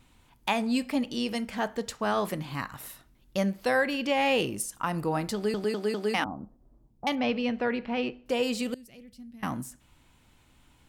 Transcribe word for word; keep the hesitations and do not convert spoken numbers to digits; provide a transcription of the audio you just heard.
And you can even cut the twelve in half. In thirty days, I'm going to lose, lose, lose pounds. And maybe in thirty pay- days, you lose eight or ten pounds.